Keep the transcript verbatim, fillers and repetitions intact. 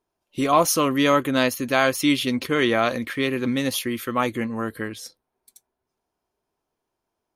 He also reorganized the diocesan curia and created a ministry for migrant workers.